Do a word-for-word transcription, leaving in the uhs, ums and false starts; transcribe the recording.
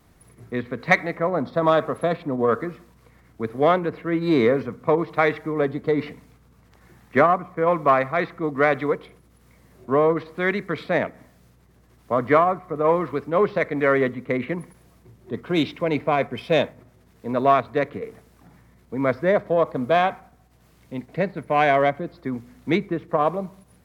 is for technical and semi-professional workers with one to three years of post-high school education. Jobs filled by high school graduates rose thirty percent, while jobs for those with no secondary education decreased twenty-five percent in the last decade. We must therefore combat, intensify our efforts to meet this problem